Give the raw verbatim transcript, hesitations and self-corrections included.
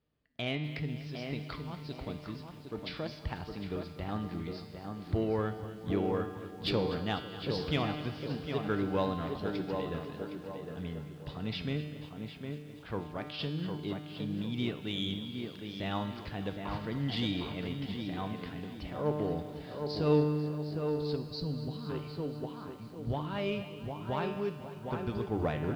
and consistent consequences for trespassing those boundaries for your children. Now, let's be honest, this doesn't fit very well in our culture today, does it? I mean, punishment, punishment, correction, it immediately sounds kind of cringy, and it can sound kind of terrible. So, so, so, so why? So why? Why? Why would the biblical writer